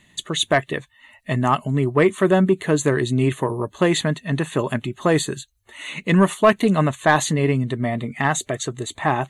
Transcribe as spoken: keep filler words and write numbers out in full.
perspective, and not only wait for them because there is need for a replacement and to fill empty places. In reflecting on the fascinating and demanding aspects of this path,